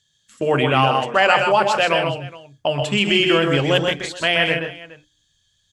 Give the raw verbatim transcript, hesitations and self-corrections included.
forty dollars. Brad, I've watched that on, on T V during the Olympics, man. And